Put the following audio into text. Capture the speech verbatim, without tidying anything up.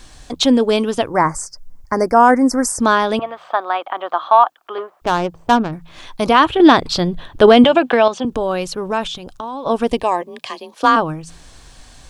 And the wind was at rest, and the gardens were smiling in the sunlight under the hot blue sky of summer. And after luncheon, the Wendover girls and boys were rushing all over the garden cutting flowers.